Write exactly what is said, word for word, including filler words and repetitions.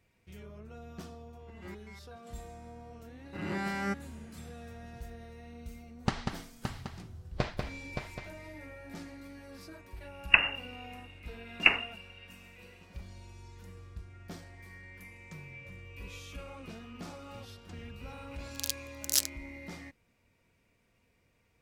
Your love is all in vain. If there is a God out there, he surely must be blind.